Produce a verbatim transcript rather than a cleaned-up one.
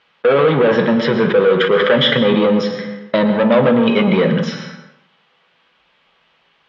Early residents of the village were French Canadians and Menominee Indians.